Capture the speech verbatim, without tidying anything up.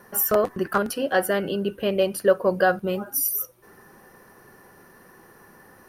This saw the county as an independent local government.